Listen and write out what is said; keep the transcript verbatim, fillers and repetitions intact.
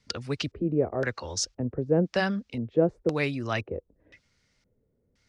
of Wikipedia articles and present them in just the way you like it.